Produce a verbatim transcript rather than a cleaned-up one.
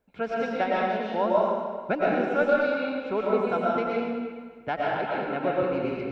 Interesting dimension was when the research team showed me something that I could never believe it.